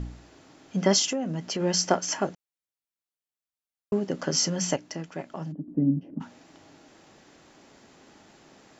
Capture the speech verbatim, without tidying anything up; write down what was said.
Industrial and material stocks held the consumer sector dragged on the benchmark.